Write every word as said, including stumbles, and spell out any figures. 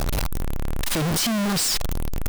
Continuous